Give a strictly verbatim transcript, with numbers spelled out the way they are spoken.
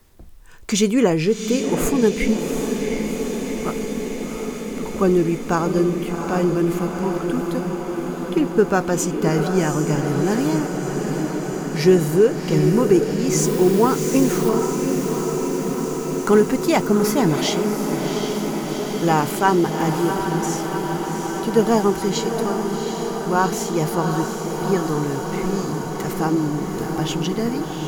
que j'ai dû la jeter au fond d'un puits. Pourquoi ne lui pardonnes-tu pas une bonne fois pour toutes ? Tu ne peux pas passer ta vie à regarder en arrière. Je veux qu'elle m'obéisse au moins une fois. Quand le petit a commencé à marcher, la femme a dit au prince, « Tu devrais rentrer chez toi, voir si à force de courir dans le puits, ta femme n'a pas changé d'avis. »